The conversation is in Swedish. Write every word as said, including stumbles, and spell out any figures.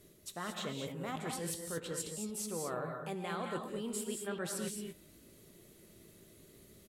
Satisfaction with mattresses purchased in store. And now the Queen Sleep Number C.